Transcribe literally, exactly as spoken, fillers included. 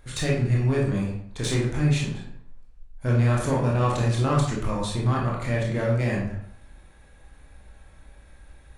have taken him with me to see the patient, only I thought that after his last repulse he might not care to go again.